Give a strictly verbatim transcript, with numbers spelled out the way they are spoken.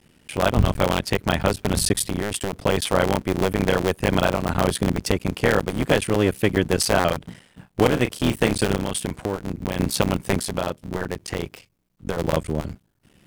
well, I don't know if I want to take my husband of sixty years to a place where I won't be living there with him and I don't know how he's going to be taken care of. But you guys really have figured this out. What are the key things that are the most important when someone thinks about where to take their loved one?